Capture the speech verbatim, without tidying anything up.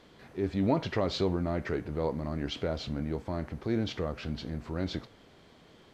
If you want to try silver nitrate development on your specimen, you'll find complete instructions in Forensics